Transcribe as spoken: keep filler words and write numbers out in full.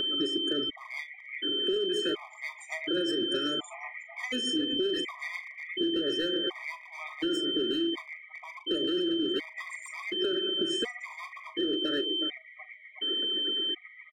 desse campo. Todos apresentaram esse imposto, um projeto de mudança política, programa do governo, e para